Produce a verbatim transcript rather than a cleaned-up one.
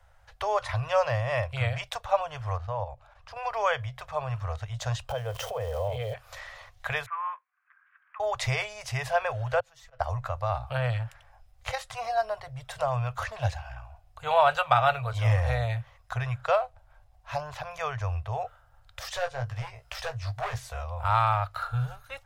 또 작년에 그 예. 미투 파문이 불어서 충무로에 미투 파문이 불어서 이천십팔 년 초에요. 예. 그래서 또 제이, 제삼의 오다수 씨가 나올까봐 예. 캐스팅 해놨는데 미투 나오면 큰일 나잖아요. 그 영화 완전 망하는 거죠. 예. 예. 그러니까 한 삼 개월 정도 투자자들이 투자 유보했어요. 아, 그게